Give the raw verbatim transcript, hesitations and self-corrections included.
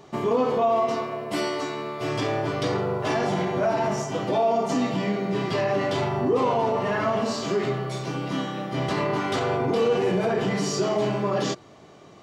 Football, as we pass the ball to you, you let it roll down the street. Would it hurt you so much?